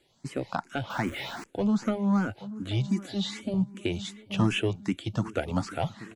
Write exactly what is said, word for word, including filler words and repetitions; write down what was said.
でしょうか。はい。近藤さんは自律神経失調症って聞いたことありますか？